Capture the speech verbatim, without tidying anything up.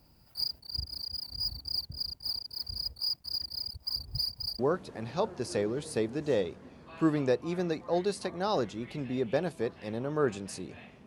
Worked and helped the sailors save the day, proving that even the oldest technology can be a benefit in an emergency.